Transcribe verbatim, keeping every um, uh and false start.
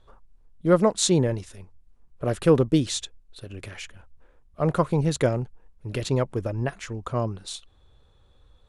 "You have not seen anything, but I've killed a beast," said Lukashka, uncocking his gun and getting up with unnatural calmness.